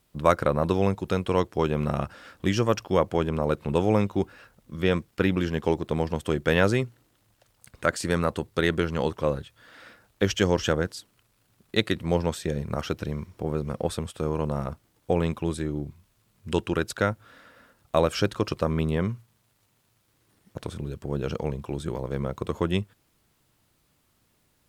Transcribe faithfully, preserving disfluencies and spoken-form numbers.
dvakrát na dovolenku tento rok, pôjdem na lyžovačku a pôjdem na letnú dovolenku, viem približne, koľko to možno stojí peňazí, tak si viem na to priebežne odkladať. Ešte horšia vec je, keď možno si aj našetrím povedzme osemsto eur na all inclusive do Turecka, ale všetko, čo tam miniem, a to si ľudia povedia, že all inclusive, ale vieme, ako to chodí,